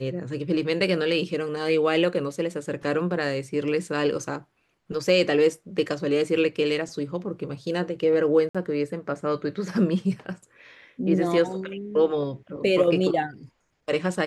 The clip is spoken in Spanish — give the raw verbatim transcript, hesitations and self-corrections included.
Era, o sea, que felizmente que no le dijeron nada igual o que no se les acercaron para decirles algo, o sea, no sé, tal vez de casualidad decirle que él era su hijo, porque imagínate qué vergüenza que hubiesen pasado tú y tus amigas. Y hubiese sido súper No, incómodo, pero- pero porque con mira, parejas